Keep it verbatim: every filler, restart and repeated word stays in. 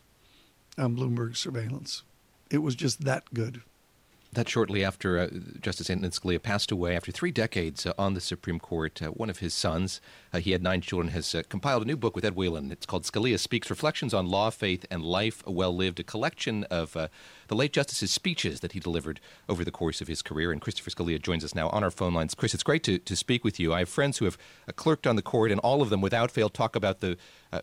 on Bloomberg surveillance. It was just that good. That shortly after uh, Justice Antonin Scalia passed away, after three decades uh, on the Supreme Court, uh, one of his sons, uh, he had nine children, has uh, compiled a new book with Ed Whalen. It's called Scalia Speaks, Reflections on Law, Faith, and Life Well Lived, a collection of uh, the late Justice's speeches that he delivered over the course of his career. And Christopher Scalia joins us now on our phone lines. Chris, it's great to, to speak with you. I have friends who have uh, clerked on the court, and all of them, without fail, talk about the uh,